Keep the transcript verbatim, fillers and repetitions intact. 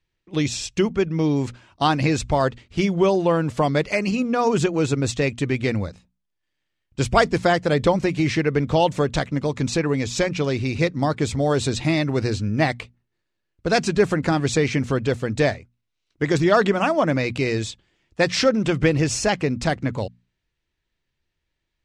stupid move on his part. He will learn from it, and he knows it was a mistake to begin with. Despite the fact that I don't think he should have been called for a technical, considering essentially he hit Marcus Morris's hand with his neck. But that's a different conversation for a different day. Because the argument I want to make is that shouldn't have been his second technical.